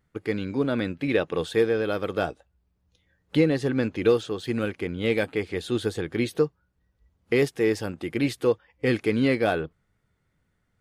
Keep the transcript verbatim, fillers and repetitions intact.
porque ninguna mentira procede de la verdad. ¿Quién es el mentiroso sino el que niega que Jesús es el Cristo? Este es Anticristo, el que niega al